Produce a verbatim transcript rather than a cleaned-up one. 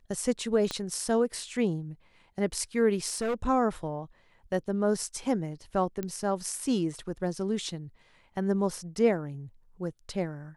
a situation so extreme and obscurity so powerful that the most timid felt themselves seized with resolution and the most daring with terror.